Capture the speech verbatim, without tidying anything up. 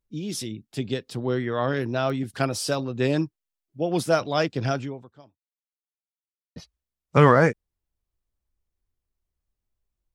easy to get to where you are, and now you've kind of settled in. What was that like, and how'd you overcome? All right.